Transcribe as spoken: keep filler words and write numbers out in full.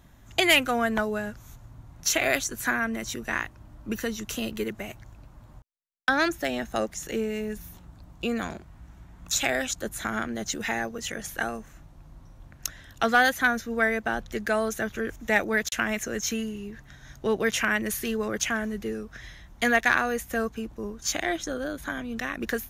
It ain't going nowhere. Cherish the time that you got because you can't get it back. All I'm saying, folks, is, you know, cherish the time that you have with yourself. A lot of times we worry about the goals that we're, that we're trying to achieve, what we're trying to see, what we're trying to do. And like I always tell people, cherish the little time you got, because